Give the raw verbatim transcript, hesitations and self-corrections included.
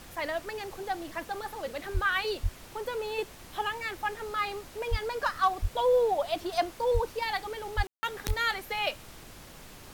ใส่แล้วไม่งั้นคุณจะมี customer service ไว้ทำไมคุณจะมีพนักงานฟอนต์ทำไมไม่งั้นแม่งก็เอาตู้ เอ ที เอ็ม ตู้ที่อะไรก็ไม่รู้มาตั้งข้างหน้าเลยสิ